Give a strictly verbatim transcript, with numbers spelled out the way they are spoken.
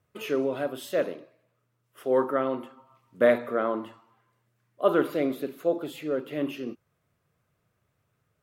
The picture will have a setting, foreground, background, other things that focus your attention